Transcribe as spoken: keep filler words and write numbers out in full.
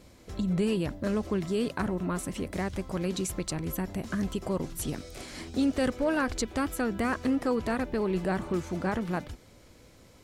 idee. În locul ei ar urma să fie create colegii specializate anticorupție. Interpol a acceptat să-l dea în căutare pe oligarhul fugar Vlad